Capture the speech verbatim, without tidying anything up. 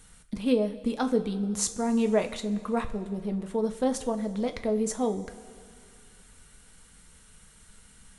And here the other demon sprang erect and grappled with him before the first one had let go his hold.